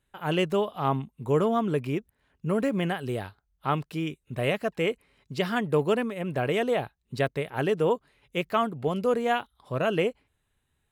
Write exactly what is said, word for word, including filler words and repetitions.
ᱟᱞᱮ ᱫᱚ ᱟᱢ ᱜᱚᱲᱚᱣᱟᱢ ᱞᱟᱹᱜᱤᱫ ᱱᱚᱸᱰᱮ ᱢᱮᱱᱟᱜ ᱞᱮᱭᱟ ᱾ ᱟᱢ ᱠᱤ ᱫᱟᱭᱟ ᱠᱟᱛᱮ ᱡᱟᱦᱟᱱ ᱰᱚᱜᱚᱨᱮᱢ ᱮᱢ ᱫᱟᱲᱮᱭᱟᱞᱮᱭᱟ ᱡᱟᱛᱮ ᱟᱞᱮ ᱫᱚ ᱮᱠᱟᱣᱩᱱᱴ ᱵᱚᱱᱫᱚ ᱨᱮᱭᱟᱜ ᱦᱚᱨᱟ ᱞᱮ